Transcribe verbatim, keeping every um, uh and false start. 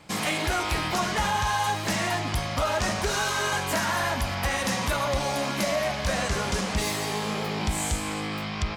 Ain't looking for nothing but a good time, and it don't get better than this.